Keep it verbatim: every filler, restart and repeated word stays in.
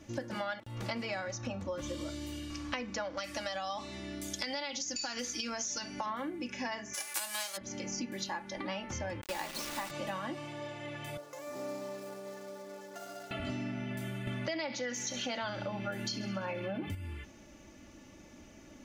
put them on, and they are as painful as they look. I don't like them at all. And then I just apply this U S lip balm because my lips get super chapped at night, so I, yeah, I just pack it on. Then I just head on over to my room.